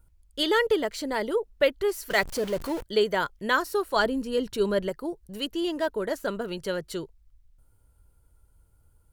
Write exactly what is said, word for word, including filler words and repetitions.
ఇలాంటి లక్షణాలు పెట్రస్ ఫ్రాక్చర్లకు లేదా నాసోఫారింజియల్ ట్యూమర్లకు ద్వితీయంగా కూడా సంభవించవచ్చు.